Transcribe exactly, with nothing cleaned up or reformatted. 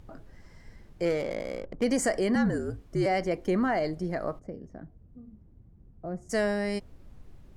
Øh, det det så ender med, det er, at jeg gemmer alle de her optagelser. Og så